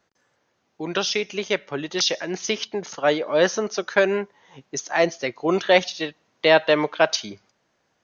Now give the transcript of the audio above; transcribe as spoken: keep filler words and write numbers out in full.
Unterschiedliche politische Ansichten frei äußern zu können, ist eines der Grundrechte der Demokratie.